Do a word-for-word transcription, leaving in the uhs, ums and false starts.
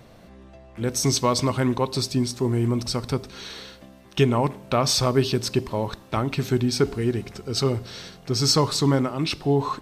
Letztens war es nach einem Gottesdienst, wo mir jemand gesagt hat, genau das habe ich jetzt gebraucht. Danke für diese Predigt. Also das ist auch so mein Anspruch